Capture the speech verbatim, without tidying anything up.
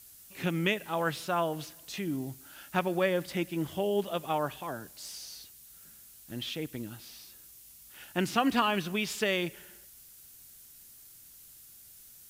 commit ourselves to have a way of taking hold of our hearts and shaping us. And sometimes we say,